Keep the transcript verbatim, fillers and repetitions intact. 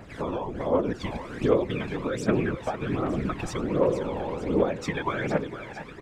No, no, ahora yo opino que puede ser una parte más, más que seguro, igual Chile puede salir.